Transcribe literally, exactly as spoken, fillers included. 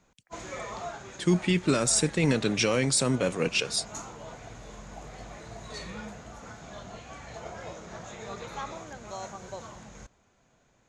Two people are sitting and enjoying some beverages.